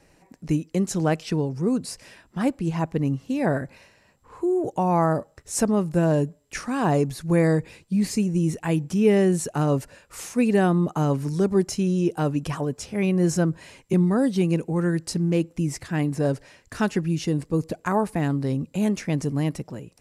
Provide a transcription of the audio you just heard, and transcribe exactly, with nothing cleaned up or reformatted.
The intellectual roots might be happening here. Who are some of the tribes where you see these ideas of freedom, of liberty, of egalitarianism emerging in order to make these kinds of contributions both to our founding and transatlantically?